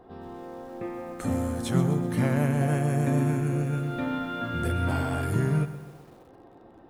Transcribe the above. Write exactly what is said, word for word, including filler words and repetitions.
부족한 내 마음